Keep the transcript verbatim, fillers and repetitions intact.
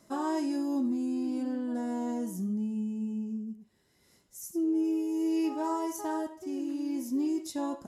היו milezny. Snívaj sa ty, zničok